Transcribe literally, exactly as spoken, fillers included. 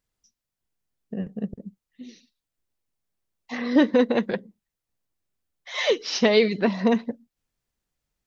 Şey bir de